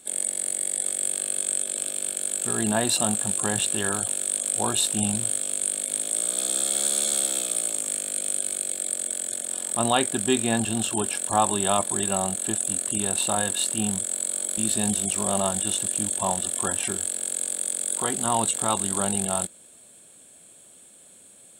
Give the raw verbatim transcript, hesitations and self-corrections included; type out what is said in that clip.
Very nice on compressed air or steam. Unlike the big engines, which probably operate on fifty P S I of steam, these engines run on just a few pounds of pressure. Right now it's probably running on